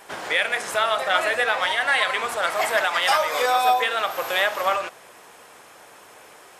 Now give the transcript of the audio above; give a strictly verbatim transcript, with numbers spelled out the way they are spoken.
Viernes y sábado hasta las seis de la mañana y abrimos a las once de la mañana, amigos. No se pierdan la oportunidad de probarlo.